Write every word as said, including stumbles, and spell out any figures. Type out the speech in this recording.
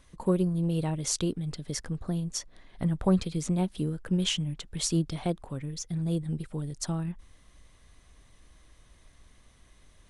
accordingly made out a statement of his complaints, and appointed his nephew a commissioner to proceed to headquarters and lay them before the Tsar.